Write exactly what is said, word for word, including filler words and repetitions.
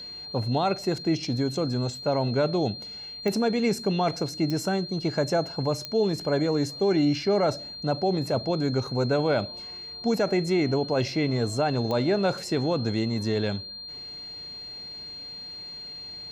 в Марксе в тысяча девятьсот девяносто втором году. Этим обелиском марксовские десантники хотят восполнить пробелы истории и еще раз напомнить о подвигах вэ дэ вэ. Путь от идеи до воплощения занял военных всего две недели.